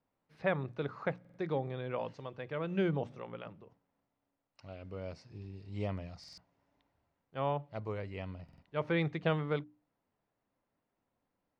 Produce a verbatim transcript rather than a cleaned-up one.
femte eller sjätte gången i rad som man tänker, men nu måste de väl ändå. Ja, jag börjar ge mig. Alltså. Ja. Jag börjar ge mig. Ja, för inte kan vi väl